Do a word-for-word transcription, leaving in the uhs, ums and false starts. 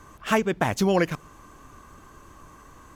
ให้ไปแปดชั่วโมงเลยครับ